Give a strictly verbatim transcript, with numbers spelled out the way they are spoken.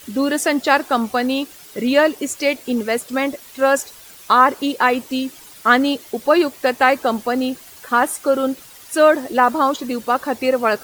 दूरसंचार company, real estate investment trust REIT आनी उपयुक्तताय कंपनी खास करून चड लाभांश दिवपा खातीर वळख